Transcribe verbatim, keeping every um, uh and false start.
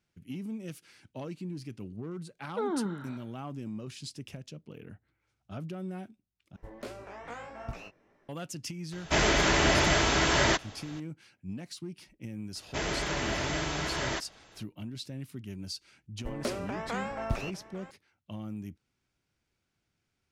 Even if all you can do is get the words out hmm. and allow the emotions to catch up later. I've done that. Well, that's a teaser. Continue next week in this whole study through understanding forgiveness. Join us on YouTube, Facebook, on the